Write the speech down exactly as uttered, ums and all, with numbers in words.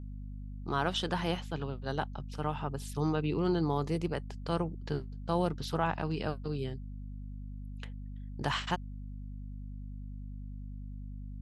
معرفش ده هيحصل ولا لأ بصراحة، بس هما بيقولوا ان المواضيع دي بقت تتطور تتطور بسرعة قوي قوي يعني. ده حتى